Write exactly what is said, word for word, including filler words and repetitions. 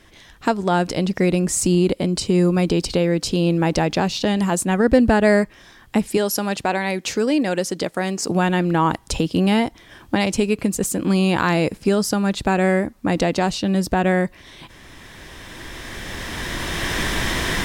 Have loved integrating seed into my day-to-day routine. My digestion has never been better. I feel so much better, and I truly notice a difference when I'm not taking it. When I take it consistently, I feel so much better. My digestion is better.